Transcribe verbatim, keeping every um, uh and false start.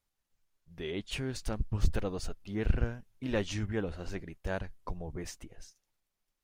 De hecho están postrados a tierra y la lluvia los hace gritar como bestias.